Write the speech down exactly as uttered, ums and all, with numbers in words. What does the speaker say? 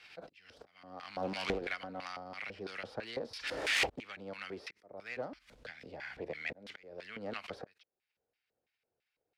jo estava amb el mòbil gravant a la regidora Sallés i venia una bici per darrere, que ja evidentment ens veia de lluny en el passeig.